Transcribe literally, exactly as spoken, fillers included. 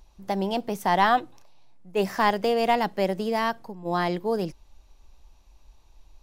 también empezar a dejar de ver a la pérdida como algo del